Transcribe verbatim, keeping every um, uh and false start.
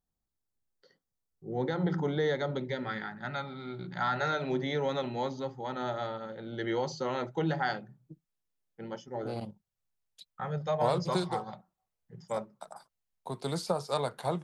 وجنب الكلية جنب الجامعة، يعني أنا ال... يعني أنا المدير وأنا الموظف وأنا اللي بيوصل، أنا في كل حاجة في المشروع ده. مم. عامل طبعا وهل بتقدر، صفحة. اتفضل. كنت لسه أسألك، هل